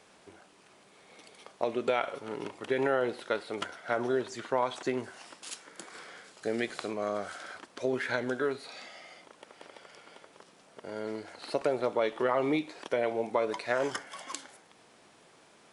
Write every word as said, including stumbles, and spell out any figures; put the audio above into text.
I'll do that for dinner. It's got some hamburgers defrosting. Gonna make some uh, Polish hamburgers. And sometimes I buy ground meat, then I won't buy the can.